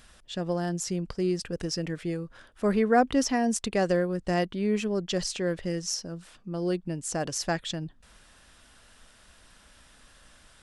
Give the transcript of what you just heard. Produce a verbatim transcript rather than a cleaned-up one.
Chauvelin seemed pleased with his interview, for he rubbed his hands together with that usual gesture of his of malignant satisfaction.